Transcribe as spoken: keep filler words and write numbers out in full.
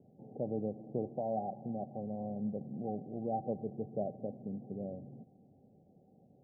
cover the sort of fallout from that point on, but we'll, we'll wrap up with just that section today.